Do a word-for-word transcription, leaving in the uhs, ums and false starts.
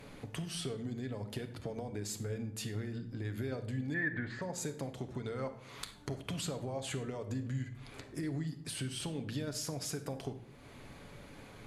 tous mené l'enquête pendant des semaines, tiré les vers du nez de cent sept entrepreneurs pour tout savoir sur leur début. Et oui, ce sont bien cent sept entrepreneurs